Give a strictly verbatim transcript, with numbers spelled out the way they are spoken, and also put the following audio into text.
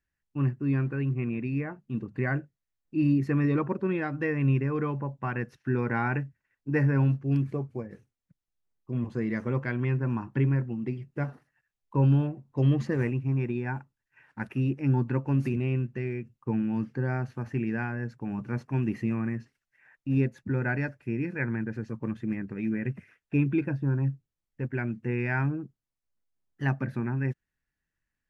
un estudiante de ingeniería industrial, y se me dio la oportunidad de venir a Europa para explorar desde un punto, pues, como se diría coloquialmente, más primermundista, cómo, cómo se ve la ingeniería aquí en otro continente, con otras facilidades, con otras condiciones, y explorar y adquirir realmente esos conocimientos y ver qué implicaciones se plantean las personas de